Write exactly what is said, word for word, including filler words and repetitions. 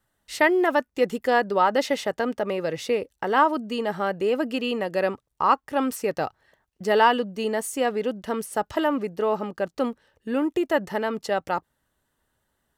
षण्णवत्यधिक द्वादशशतं तमे वर्षे अलावुद्दीनः देवगिरि नगरम् आक्रम्स्यत, जलालुद्दीनस्य विरुद्धं सफलं विद्रोहं कर्तुं लुण्ठितधनं च प्राप्तवान्।